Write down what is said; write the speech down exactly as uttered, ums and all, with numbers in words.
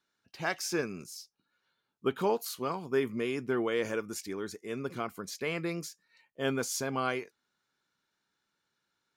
Texans. The Colts, well, they've made their way ahead of the Steelers in the conference standings, and the semi